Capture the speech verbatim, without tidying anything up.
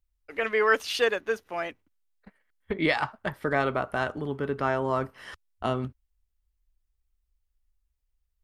gonna be worth shit at this point. Yeah, I forgot about that little bit of dialogue. Um,